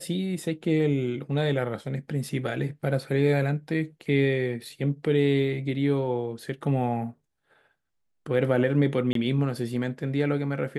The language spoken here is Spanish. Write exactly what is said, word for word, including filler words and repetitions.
Sí, sé que el- una de las razones principales para salir adelante es que siempre he querido ser como poder valerme por mí mismo. No sé si me entendía a lo que me refiero.